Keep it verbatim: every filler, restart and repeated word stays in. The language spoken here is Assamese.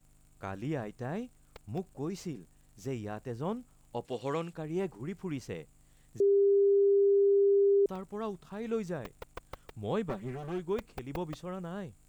কালি আইতাই মোক কৈছিল যে ইয়াত এজন অপহৰণকাৰীয়ে ঘূৰি ফুৰিছে, তাৰ পৰা উঠাই লৈ যায়। মই বাহিৰলৈ গৈ খেলিব বিচৰা নাই।